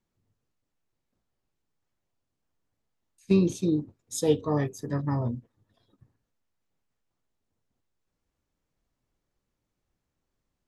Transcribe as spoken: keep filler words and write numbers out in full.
Sim, sim, sei qual é que você tá falando.